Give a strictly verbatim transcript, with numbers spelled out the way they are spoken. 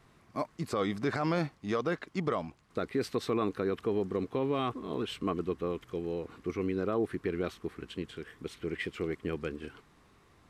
O i co? I wdychamy jodek i brom. Tak, jest to solanka jodkowo-bromkowa, no już mamy dodatkowo dużo minerałów i pierwiastków leczniczych, bez których się człowiek nie obędzie.